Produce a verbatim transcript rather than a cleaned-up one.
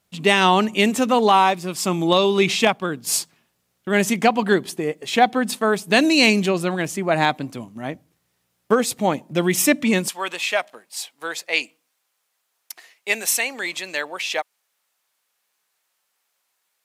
down into the lives of some lowly shepherds. We're going to see a couple groups, the shepherds first, then the angels, then we're going to see what happened to them, right? First point, the recipients were the shepherds. Verse eight. In the same region, there were shepherds